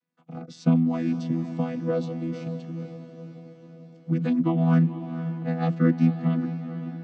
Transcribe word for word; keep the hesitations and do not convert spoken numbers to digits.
uh, some way to find resolution to it. We then go on, after a deep conversation,